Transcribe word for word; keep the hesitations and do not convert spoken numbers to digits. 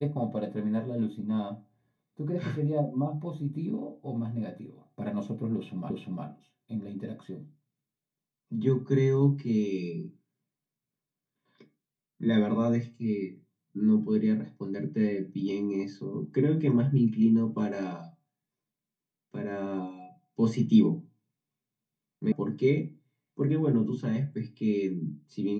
Es como para terminar la alucinada. ¿Tú crees que sería más positivo o más negativo para nosotros los huma- los humanos en la interacción? Yo creo que la verdad es que no podría responderte bien eso. Creo que más me inclino para, para positivo. ¿Por qué? Porque bueno, tú sabes pues que si bien